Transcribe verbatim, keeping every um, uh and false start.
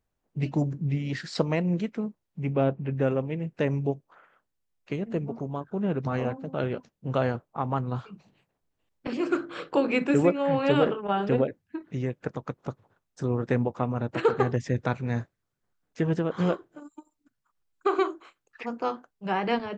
di di semen gitu, di, di dalam ini tembok. Kayaknya tembok rumahku nih ada mayatnya kali ya. Enggak ya, aman lah. Kok gitu coba, sih ngomongnya coba, horor banget. Coba iya ketok-ketok seluruh tembok kamar takutnya ada setannya. Coba coba coba. Ketok, nggak ada nggak